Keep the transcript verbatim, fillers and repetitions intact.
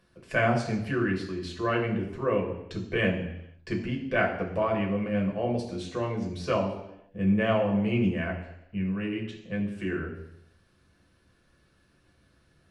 fast and furiously, striving to throw, to bend, to beat back the body of a man almost as strong as himself, and now a maniac in rage and fear.